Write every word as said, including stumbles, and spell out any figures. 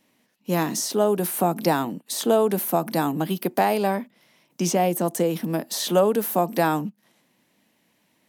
Ja, slow the fuck down. Slow the fuck down. Marieke Pijler, die zei het al tegen me. Slow the fuck down.